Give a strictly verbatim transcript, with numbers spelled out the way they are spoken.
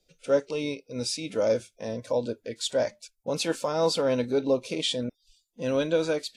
directly in the C drive and called it extract. Once your files are in a good location, in Windows X